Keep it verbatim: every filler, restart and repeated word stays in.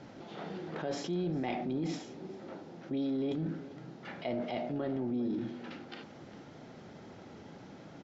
Percy McNeice, Wee Lin, and Edmund Wee.